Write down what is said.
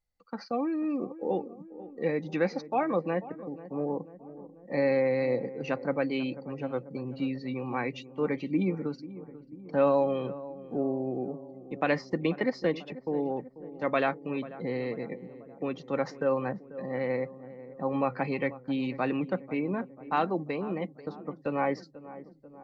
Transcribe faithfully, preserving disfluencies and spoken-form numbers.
Educação em, ou, é, de diversas formas, né? Tipo, como é, eu já trabalhei como Java Aprendiz em uma editora de livros, então o, me parece ser bem interessante, tipo, trabalhar com, ed- é, com editoração, né? É, é uma carreira que vale muito a pena, pagam bem, né? Porque os profissionais